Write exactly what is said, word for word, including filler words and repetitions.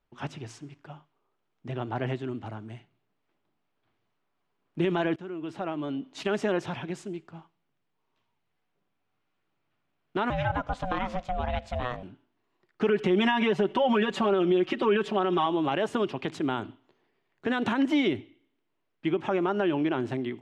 가지겠습니까? 내가 말을 해주는 바람에 내 말을 들은 그 사람은 신앙생활을 잘 하겠습니까? 나는 왜 바꿔서 말했을지 모르겠지만 그를 대면하기 위해서 도움을 요청하는 의미로 기도를 요청하는 마음으로 말했으면 좋겠지만 그냥 단지 비겁하게 만날 용기는 안 생기고